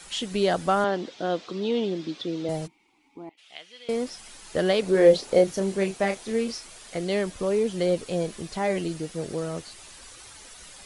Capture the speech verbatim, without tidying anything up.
should be a bond of communion between them. As it is, the laborers in some great factories and their employers live in entirely different worlds.